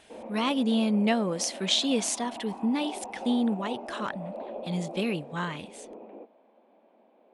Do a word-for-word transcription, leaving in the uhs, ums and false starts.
Raggedy Ann knows, for she is stuffed with nice, clean white cotton and is very wise.